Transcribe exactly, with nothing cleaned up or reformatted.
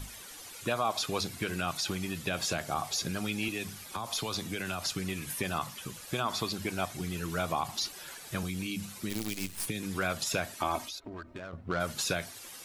DevOps wasn't good enough, so we needed DevSecOps. And then we needed, Ops wasn't good enough, so we needed FinOps. FinOps wasn't good enough, we needed RevOps. And we need, maybe we need FinRevSecOps or DevRevSec